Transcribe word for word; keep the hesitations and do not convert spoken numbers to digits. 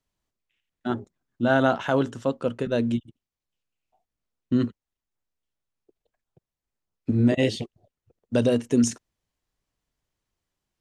آه. لا لا، حاول تفكر كده تجيب. مم. ماشي. بدأت تمسك.